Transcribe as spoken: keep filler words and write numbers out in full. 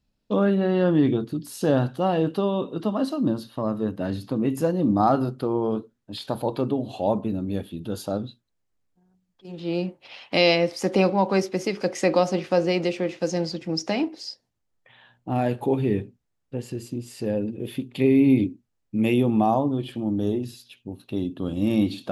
Oi, e aí, amiga, tudo certo? Ah, eu tô, eu tô mais ou menos, pra falar a verdade. Tô meio desanimado, tô... acho que tá faltando um hobby na minha vida, sabe? Entendi. É, você tem alguma coisa específica que você gosta de fazer e deixou de fazer nos últimos tempos? Ai, correr, pra ser sincero. Eu fiquei meio mal no último mês, tipo, fiquei doente,